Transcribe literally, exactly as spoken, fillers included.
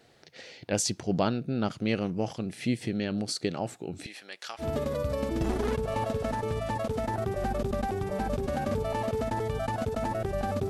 dass die Probanden nach mehreren Wochen viel, viel mehr Muskeln aufgebaut und viel, viel mehr Kraft.